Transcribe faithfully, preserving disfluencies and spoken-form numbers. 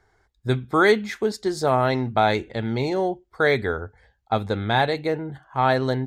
The bridge was designed by Emil Praeger of the Madigan Highland